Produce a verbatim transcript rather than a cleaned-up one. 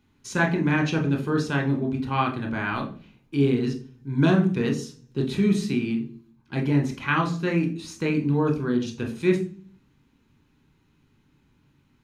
Second matchup in the first segment we'll be talking about is Memphis, the two seed, against Cal State State Northridge, the fifth